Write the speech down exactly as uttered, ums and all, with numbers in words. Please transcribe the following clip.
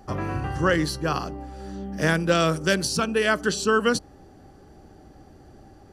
Uh, praise God. And uh, then Sunday after service,